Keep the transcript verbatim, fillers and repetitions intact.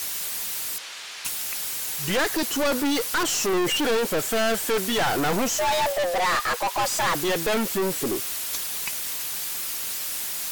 Dia ketua bi aso hwire fefefe bia na husu ya febra akokosa bia dam finfini